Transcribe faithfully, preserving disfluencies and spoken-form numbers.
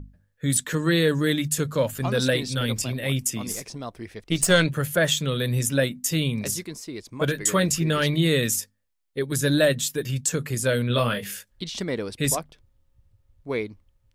whose career really took off in the late nineteen eighties. He turned professional in his late teens, As you can see, it's much but at twenty-nine years, it was alleged that he took his own life. Each tomato is his plucked, weighed,